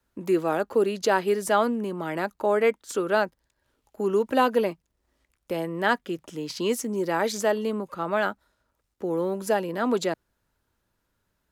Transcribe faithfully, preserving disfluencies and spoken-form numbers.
दिवाळखोरी जाहीर जावन निमाण्या कॉडेट स्टोरांत कुलूप लागलें तेन्ना कितलींशींच निराश जाल्लीं मुखामळां पळोवंक जालीं ना म्हज्यान.